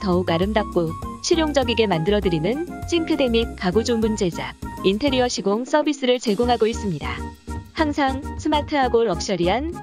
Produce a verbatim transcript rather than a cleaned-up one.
더욱 아름답고 실용적이게 만들어드리는 싱크대 및 가구 전문 제작, 인테리어 시공 서비스를 제공하고 있습니다. 항상 스마트하고 럭셔리한